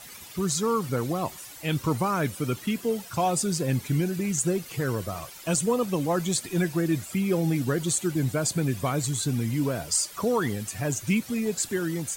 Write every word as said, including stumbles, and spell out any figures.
preserve their wealth, and provide for the people, causes, and communities they care about. As one of the largest integrated fee-only registered investment advisors in the U S, Corient has deeply experienced